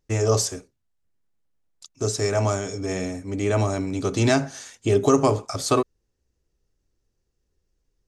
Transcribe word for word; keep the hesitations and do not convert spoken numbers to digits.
de doce doce gramos de, de miligramos de nicotina y el cuerpo absorbe